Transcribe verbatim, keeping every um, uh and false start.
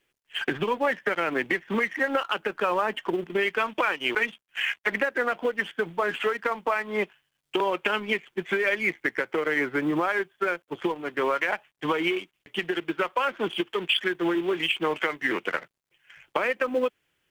С другой стороны, бессмысленно атаковать крупные компании. То есть, когда ты находишься в большой компании, то там есть специалисты, которые занимаются, условно говоря, твоей кибербезопасностью, в том числе твоего личного компьютера. Поэтому вот